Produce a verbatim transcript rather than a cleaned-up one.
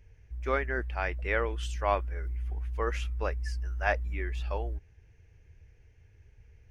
Joyner tied Darryl Strawberry for first place in that year's home.